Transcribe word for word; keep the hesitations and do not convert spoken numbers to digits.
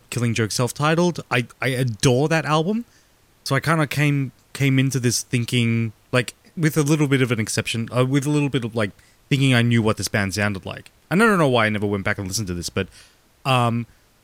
Killing Joke self-titled. I, I adore that album. So I kind of came came into this thinking, like, with a little bit of an exception, uh, with a little bit of, like, thinking I knew what this band sounded like. And I don't know why I never went back and listened to this, but um,